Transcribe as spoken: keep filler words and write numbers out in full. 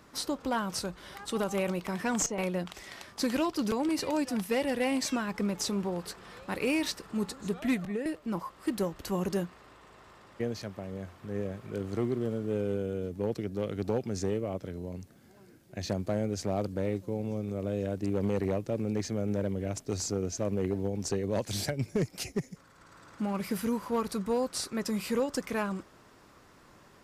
stopplaatsen, zodat hij ermee kan gaan zeilen. Zijn grote droom is ooit een verre reis maken met zijn boot. Maar eerst moet de Plus Bleu nog gedoopt worden. Geen champagne. Nee, vroeger werden de boten gedoopt met zeewater gewoon. En champagne is later bijgekomen. Allee, ja, die wat meer geld hadden en niks met een arme gast. Dus uh, dat staat mee gewoon zeewater zijn. Morgen vroeg wordt de boot met een grote kraan